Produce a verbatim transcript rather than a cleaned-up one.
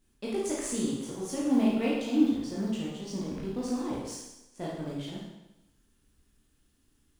If it succeeds, it will certainly make great changes in the churches and in people's lives, said Felicia.